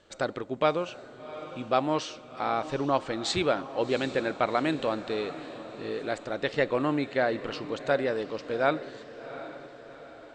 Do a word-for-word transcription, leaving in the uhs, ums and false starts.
Estar preocupados y vamos a hacer una ofensiva, obviamente en el Parlamento, ante eh, la estrategia económica y presupuestaria de Cospedal.